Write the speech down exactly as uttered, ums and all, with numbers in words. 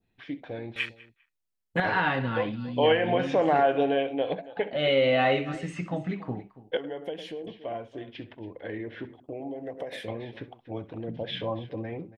Ficante. Ah, não, aí, Ou aí, cê- emocionado, né? Não. é, aí você se complicou. Eu me apaixono fácil, aí, tipo, aí eu fico com uma, me apaixono, fico com outra, me apaixono também.